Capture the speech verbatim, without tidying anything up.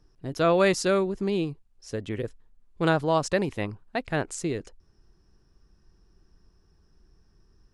"It's always so with me," said Judith. "When I've lost anything, I can't see it."